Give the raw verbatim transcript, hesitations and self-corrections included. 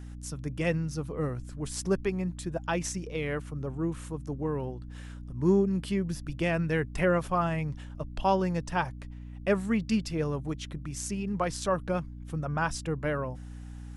of the gens of earth were slipping into the icy air from the roof of the world. The moon cubes began their terrifying, appalling attack, every detail of which could be seen by Sarka from the master barrel.